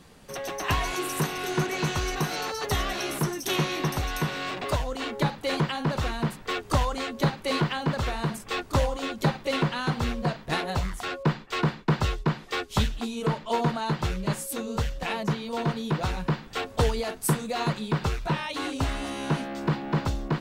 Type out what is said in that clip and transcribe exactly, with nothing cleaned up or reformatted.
ヒーローマンがスタジオにはおやつがいっぱい